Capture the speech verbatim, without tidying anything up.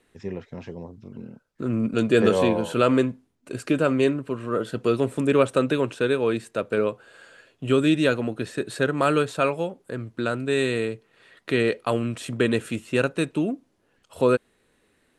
decirlo, es que no sé cómo. Lo entiendo, sí. Pero Solamente es que también pues, se puede confundir bastante con ser egoísta, pero yo diría como que se- ser malo es algo en plan de que aun sin beneficiarte tú, joder.